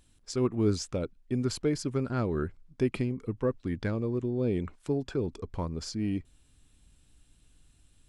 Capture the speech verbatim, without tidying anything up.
So it was that, in the space of an hour, they came abruptly down a little lane, full tilt upon the sea.